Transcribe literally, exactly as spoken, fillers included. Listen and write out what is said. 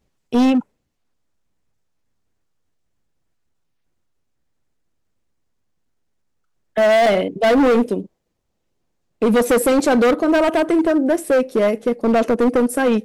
E é, dói muito. E você sente a dor quando ela tá tentando descer, que é, que é quando ela tá tentando sair.